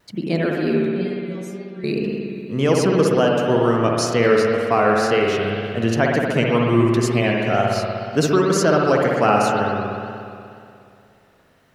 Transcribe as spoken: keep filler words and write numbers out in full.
to be interviewed. Nielsen was led to a room upstairs at the fire station, and Detective King removed his handcuffs. This room was set up like a classroom.